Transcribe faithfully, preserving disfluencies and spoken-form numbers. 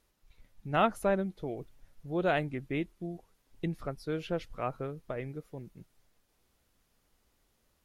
Nach seinem Tod wurde ein Gebetbuch in französischer Sprache bei ihm gefunden.